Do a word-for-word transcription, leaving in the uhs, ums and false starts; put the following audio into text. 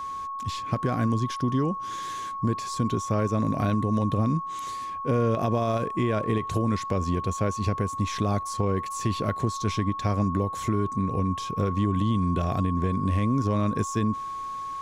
Ich habe ja ein Musikstudio mit Synthesizern und allem drum und dran, äh, aber eher elektronisch basiert. Das heißt, ich habe jetzt nicht Schlagzeug, zig akustische Gitarren, Blockflöten und äh, Violinen da an den Wänden hängen, sondern es sind